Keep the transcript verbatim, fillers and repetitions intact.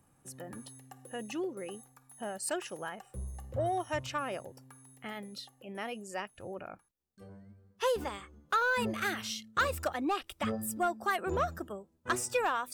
husband, her jewelry, her social life, or her child, and in that exact order. Hey there, I'm Ash. I've got a neck that's, well, quite remarkable. Us giraffes